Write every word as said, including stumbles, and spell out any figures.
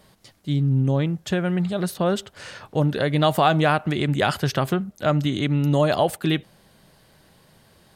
die neunte, wenn mich nicht alles täuscht. Und äh, genau vor einem Jahr hatten wir eben die achte Staffel, ähm, die eben neu aufgelebt